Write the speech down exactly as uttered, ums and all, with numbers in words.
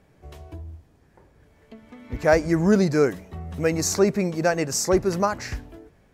Okay, you really do. I mean, you're sleeping, you don't need to sleep as much.